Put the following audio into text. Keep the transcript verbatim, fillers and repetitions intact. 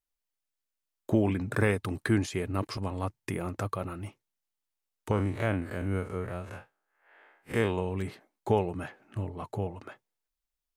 Kuulin Reetun kynsien napsuvan lattiaan takanani. Poimin hänen yöhöyältä. Kello oli kolme nolla kolme.